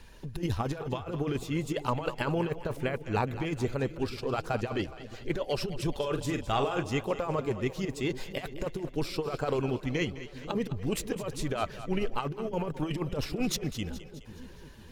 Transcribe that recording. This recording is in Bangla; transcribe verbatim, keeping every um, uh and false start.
এই হাজার বার বলেছি যে আমার এমন একটা ফ্ল্যাট লাগবে যেখানে পোষ্য রাখা যাবে। এটা অসহ্যকর যে দালাল যে কটা আমাকে দেখিয়েছে একটাতেও পোষ্য রাখার অনুমতি নেই। আমি তো বুঝতে পারছি না উনি আদৌ আমার প্রয়োজনটা শুনছেন কিনা।